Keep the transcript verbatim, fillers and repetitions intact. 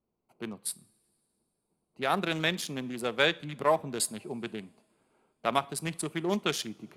benutzen. Die anderen Menschen in dieser Welt, die brauchen das nicht unbedingt. Da macht es nicht so viel Unterschied. Die